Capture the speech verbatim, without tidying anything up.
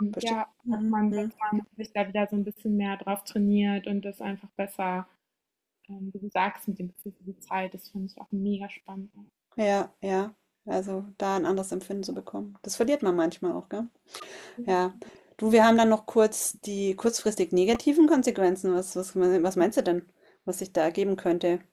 ja, dass man, dass man sich da wieder so ein bisschen mehr drauf trainiert und das einfach besser, ähm, wie du sagst, mit dem Gefühl für die Zeit, das finde ich auch mega spannend. Ja, ja. Also da ein anderes Empfinden zu bekommen. Das verliert man manchmal auch, gell? Ja. Du, wir haben dann noch kurz die kurzfristig negativen Konsequenzen. Was, was, was meinst du denn, was sich da ergeben könnte?